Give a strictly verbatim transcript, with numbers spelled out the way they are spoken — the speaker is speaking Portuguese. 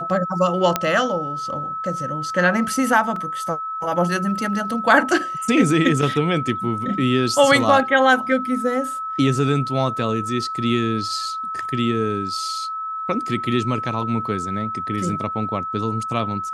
pagava o hotel, ou, ou quer dizer, ou se calhar nem precisava, porque estalava os dedos e metia-me dentro de um quarto, Sim, sim, exatamente. Tipo, ias, ou sei em lá, qualquer lado que eu quisesse. ias adentro de um hotel e dizias que querias, que querias, pronto, que querias marcar alguma coisa, né? Que querias Sim. entrar para um quarto. Depois eles mostravam-te